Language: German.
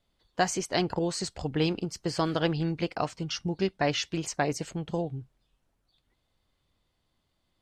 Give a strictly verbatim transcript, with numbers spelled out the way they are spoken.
Das ist ein großes Problem, insbesondere im Hinblick auf den Schmuggel beispielsweise von Drogen.